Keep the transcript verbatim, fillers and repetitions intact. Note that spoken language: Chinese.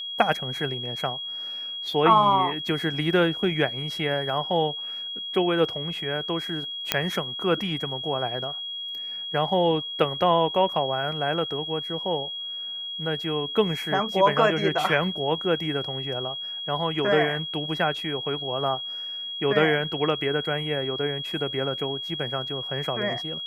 大城市里面上，所以就是离得会远一些，然后周围的同学都是全省各地这么过来的，然后等到高考完来了德国之后，那就更是基本上就是全国各地的同学了，然后有的人读不下去回国了，有的人读了别的专业，有的人去的别的州，基本上就很少联系了。